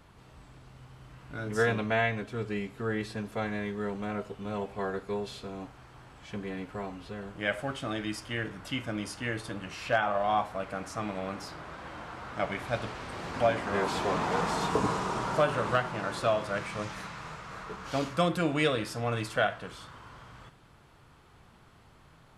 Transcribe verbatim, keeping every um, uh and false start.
That's Ran the magnet through the grease, didn't find any real metal, metal particles, so shouldn't be any problems there. Yeah, fortunately these gears, the teeth on these gears didn't just shatter off like on some of the ones that we've had the pleasure of, pleasure of wrecking ourselves, actually. Don't, don't do wheelies on one of these tractors.